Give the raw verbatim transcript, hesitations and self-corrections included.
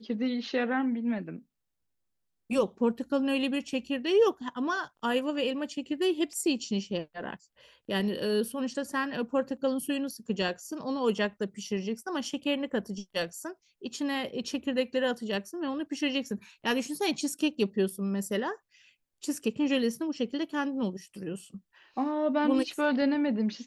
çekirdeği işe yarar mı bilmedim. Yok, portakalın öyle bir çekirdeği yok ama ayva ve elma çekirdeği hepsi için işe yarar. Yani e, sonuçta sen e, portakalın suyunu sıkacaksın, onu ocakta pişireceksin ama şekerini katacaksın, içine e, çekirdekleri atacaksın ve onu pişireceksin. Yani düşünsene, cheesecake yapıyorsun mesela. Cheesecake'in jölesini bu şekilde kendin oluşturuyorsun. Aa, ben Bunu hiç böyle denemedim.